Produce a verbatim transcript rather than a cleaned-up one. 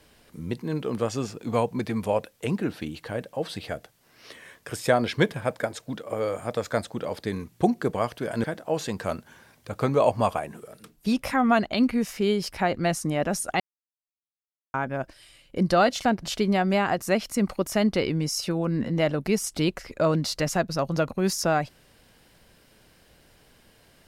mitnimmt und was es überhaupt mit dem Wort Enkelfähigkeit auf sich hat. Christiane Schmidt hat, ganz gut, äh, hat das ganz gut auf den Punkt gebracht, wie eine Fähigkeit aussehen kann. Da können wir auch mal reinhören. Wie kann man Enkelfähigkeit messen? Ja, das ist eine Frage. In Deutschland entstehen ja mehr als sechzehn Prozent der Emissionen in der Logistik und deshalb ist auch unser größter